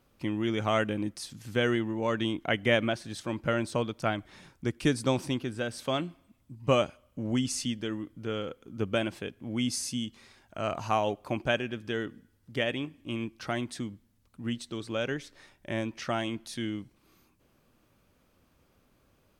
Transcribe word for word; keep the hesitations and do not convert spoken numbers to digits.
really hard, and it's very rewarding. I get messages from parents all the time. The kids don't think it's as fun, but we see the the the benefit. We see uh, how competitive they're getting in trying to reach those letters and trying to